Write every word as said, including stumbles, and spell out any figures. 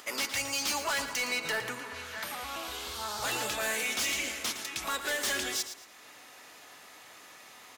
Anything you want in it I do. Why my G, my presence.